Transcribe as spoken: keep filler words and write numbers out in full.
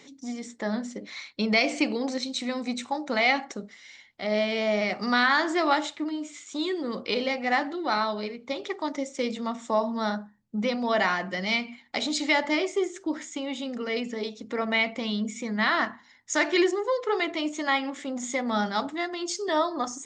de distância. Em dez segundos a gente vê um vídeo completo. É, mas eu acho que o ensino, ele é gradual, ele tem que acontecer de uma forma demorada, né? A gente vê até esses cursinhos de inglês aí que prometem ensinar, só que eles não vão prometer ensinar em um fim de semana. Obviamente não, nosso